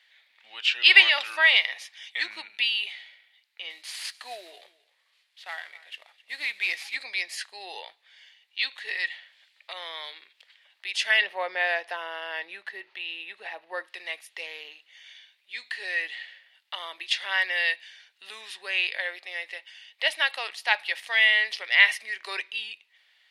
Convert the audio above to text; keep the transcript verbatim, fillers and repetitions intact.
Even your friends. You could be in school. Sorry, I mean cut you off. You could be. You can be in school. You could um be training for a marathon. You could be. You could have work the next day. You could um be trying to lose weight or everything like that. That's not going to stop your friends from asking you to go to eat.